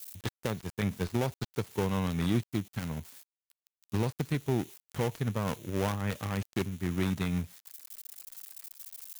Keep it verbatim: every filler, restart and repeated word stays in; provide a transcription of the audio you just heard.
just started to think there's lots of stuff going on on the YouTube channel. Lots of people talking about why I shouldn't be reading